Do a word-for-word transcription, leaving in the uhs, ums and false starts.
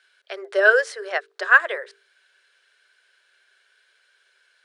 and those who have daughters